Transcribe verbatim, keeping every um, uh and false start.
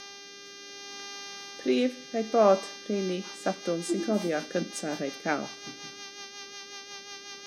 Prif rhaid bod rheini Sadwrn sy'n cofio cynta rhaid cael.